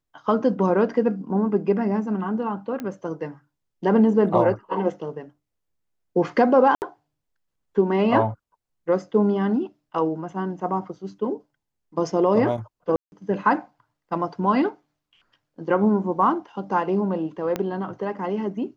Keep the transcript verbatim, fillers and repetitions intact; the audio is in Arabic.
خلطة بهارات كده ماما بتجيبها جاهزة من عند العطار بستخدمها. ده بالنسبة للبهارات اه. اللي انا بستخدمها. وفي كبة بقى تومية، اه. راس توم يعني، او مثلا سبع فصوص توم، بصلاية تمام. متوسطة الحجم، طماطماية، اضربهم في بعض، تحط عليهم التوابل اللي انا قلت لك عليها دي،